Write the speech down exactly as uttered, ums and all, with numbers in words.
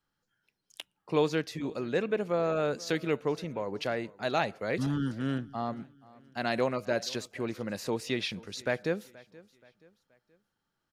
closer to a little bit of a circular protein bar, which I, I like, right? Mm-hmm. Um, and I don't know if that's just purely from an association perspective.